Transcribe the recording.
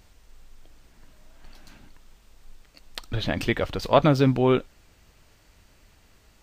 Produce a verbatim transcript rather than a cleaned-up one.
Durch einen Klick auf das Ordnersymbol